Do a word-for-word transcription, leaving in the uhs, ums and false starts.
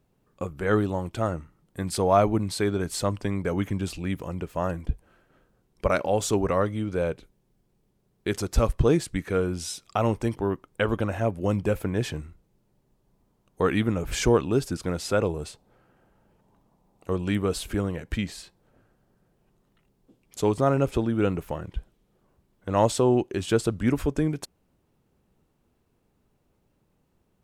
a very long time. And so I wouldn't say that it's something that we can just leave undefined. But I also would argue that it's a tough place because I don't think we're ever going to have one definition. Or even a short list is going to settle us. Or leave us feeling at peace. So it's not enough to leave it undefined. And also, it's just a beautiful thing to t-